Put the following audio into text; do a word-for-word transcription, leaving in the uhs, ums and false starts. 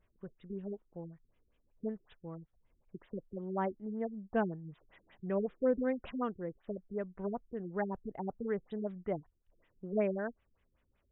was to be hoped for. Henceforth, except the lightning of guns, no further encounter except the abrupt and rapid apparition of death, where,